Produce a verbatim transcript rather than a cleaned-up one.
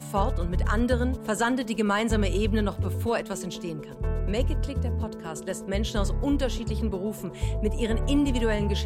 fort und mit anderen versandet die gemeinsame Ebene noch bevor etwas entstehen kann. Make It Click, der Podcast, lässt Menschen aus unterschiedlichen Berufen mit ihren individuellen Geschichten